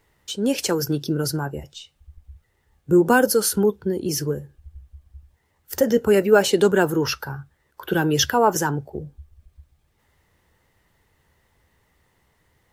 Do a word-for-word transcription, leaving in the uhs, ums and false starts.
Nie chciał z nikim rozmawiać. Był bardzo smutny i zły. Wtedy pojawiła się dobra wróżka, która mieszkała w zamku.